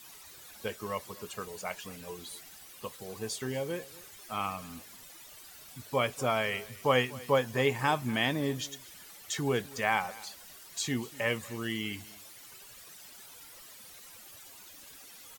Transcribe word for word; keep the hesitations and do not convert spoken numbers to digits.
that grew up with the Turtles actually knows the full history of it. Um, but I, but but they have managed to adapt to every